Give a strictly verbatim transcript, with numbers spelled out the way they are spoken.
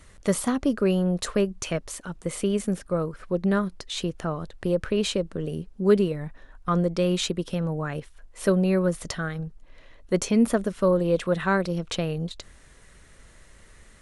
The sappy green twig tips of the season's growth would not, she thought, be appreciably woodier on the day she became a wife, so near was the time. The tints of the foliage would hardly have changed.